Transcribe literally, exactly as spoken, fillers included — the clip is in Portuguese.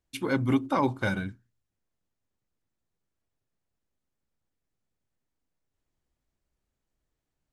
Tipo, é brutal, cara.